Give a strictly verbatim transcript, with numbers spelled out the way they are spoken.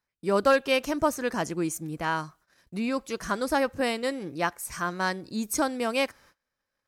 여덟 개의 캠퍼스를 가지고 있습니다. 뉴욕주 간호사협회에는 약 사만 이천 명의